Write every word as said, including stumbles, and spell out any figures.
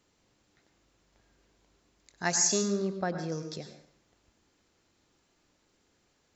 осенние поделки